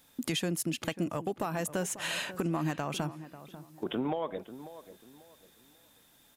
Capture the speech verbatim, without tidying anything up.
Die schönsten Strecken Europa heißt das. Guten Morgen, Herr Dauscher. Guten Morgen.